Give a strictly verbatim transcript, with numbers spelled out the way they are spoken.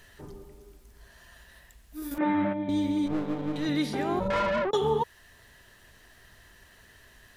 Will